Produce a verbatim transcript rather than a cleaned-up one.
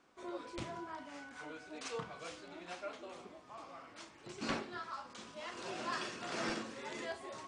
Tulis dito, agad sa hindi na karton.